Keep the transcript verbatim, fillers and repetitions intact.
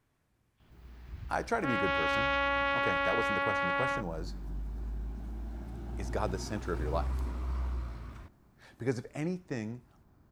I try to be a good person. Okay, that wasn't the question. The question was, is God the center of your life? Because if anything